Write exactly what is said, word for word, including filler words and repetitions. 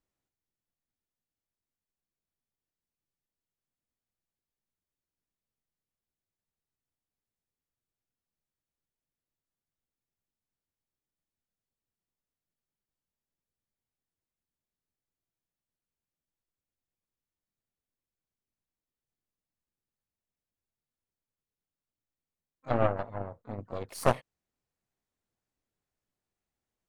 آه آه فهمت عليك، صح.